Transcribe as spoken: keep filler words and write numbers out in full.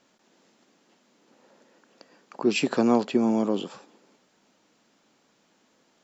включи канал тима морозов